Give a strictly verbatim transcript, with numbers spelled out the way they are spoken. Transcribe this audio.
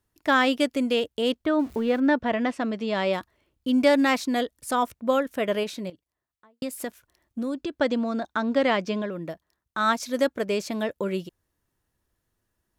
ഈ കായികത്തിന്റെ ഏറ്റവും ഉയർന്ന ഭരണസമിതിയായ ഇന്റർനാഷണൽ സോഫ്റ്റ്ബോൾ ഫെഡറേഷനിൽ (ഐഎസ്എഫ്) നൂറ്റിപ്പതിമൂന്ന് അംഗരാജ്യങ്ങളുണ്ട്, ആശ്രിത പ്രദേശങ്ങൾ ഒഴികെ.